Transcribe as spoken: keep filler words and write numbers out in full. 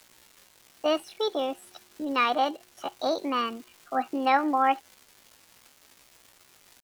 This reduced United to eight men with no more